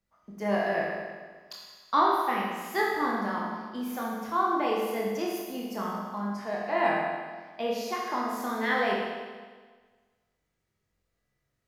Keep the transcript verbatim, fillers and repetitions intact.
de eux. Enfin, cependant, ils sont tombés se disputant entre eux, et chacun s'en allait